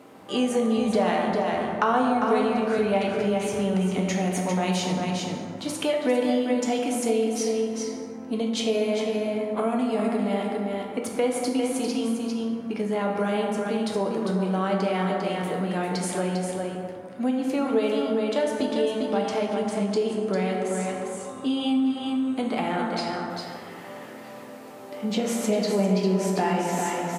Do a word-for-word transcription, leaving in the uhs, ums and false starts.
is a new day. Are you ready to create peace, healing and transformation? Just get ready and take a seat in a chair or on a yoga mat. It's best to be sitting because our brains have been taught that when we lie down it means that we're going to sleep. When you feel ready, just begin by taking some deep breaths in and out and just settle into your space.